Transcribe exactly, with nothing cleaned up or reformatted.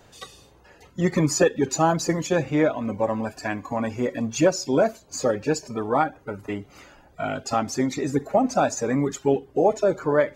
You can set your time signature here on the bottom left-hand corner here, and just left, sorry, just to the right of the uh, time signature is the quantize setting, which will auto-correct